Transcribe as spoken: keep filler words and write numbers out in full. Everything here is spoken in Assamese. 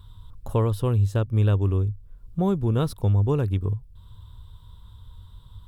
খৰচৰ হিচাপ মিলাবলৈ মই বোনাছ কমাব লাগিব।